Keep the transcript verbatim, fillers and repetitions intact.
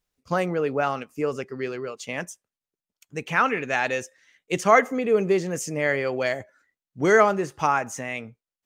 playing really well and it feels like a really real chance. The counter to that is it's hard for me to envision a scenario where we're on this pod saying